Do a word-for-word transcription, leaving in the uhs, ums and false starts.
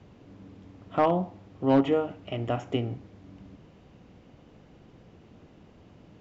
Hal, Roger and Dustin